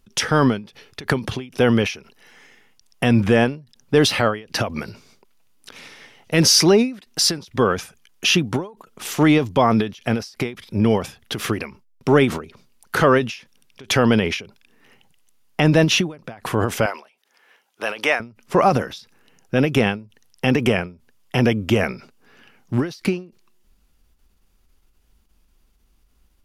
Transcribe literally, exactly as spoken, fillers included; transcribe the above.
determined to complete their mission. And then there's Harriet Tubman. Enslaved since birth, she broke free of bondage and escaped north to freedom. Bravery, courage, determination. And then she went back for her family. Then again for others. Then again and again and again, risking